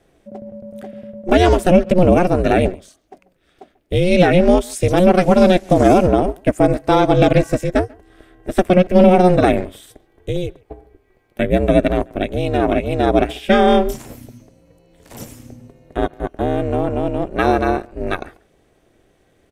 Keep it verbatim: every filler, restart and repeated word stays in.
Vayamos al último lugar donde la vimos. Y la vimos, si mal no recuerdo, en el comedor, ¿no? Que fue donde estaba con la princesita. Ese fue el último lugar donde la vimos. Y estoy viendo que tenemos por aquí, nada por aquí, nada por allá. Ah, ah, ah, no, no, no, nada, nada, nada.